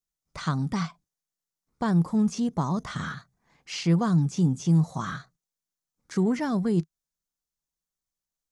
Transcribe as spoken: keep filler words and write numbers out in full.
唐代，半空积宝塔，十望尽精华，竹绕为